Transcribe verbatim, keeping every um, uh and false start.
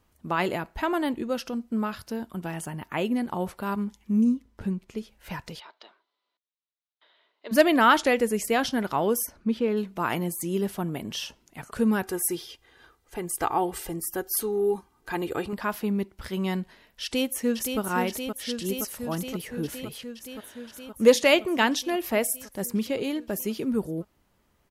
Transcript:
weil er permanent Überstunden machte und weil er seine eigenen Aufgaben nie pünktlich fertig hatte. Im Seminar stellte sich sehr schnell raus, Michael war eine Seele von Mensch. Er kümmerte sich, Fenster auf, Fenster zu, kann ich euch einen Kaffee mitbringen, stets hilfsbereit, stets, stets, stets freundlich, höflich. Und wir stellten ganz schnell fest, dass Michael bei sich im Büro